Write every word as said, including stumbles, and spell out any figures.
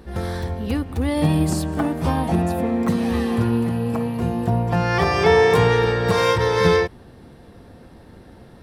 Your grace provides for me.